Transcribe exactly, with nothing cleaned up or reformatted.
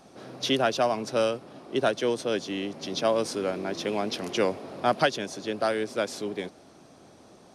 七台消防车、一台救护车以及警消二十人来前往抢救。那派遣时间大约是在十五点。